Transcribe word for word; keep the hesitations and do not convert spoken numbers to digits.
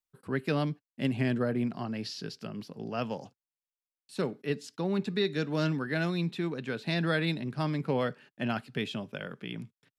curriculum and handwriting on a systems level. So it's going to be a good one. We're going to address handwriting and Common Core and occupational therapy.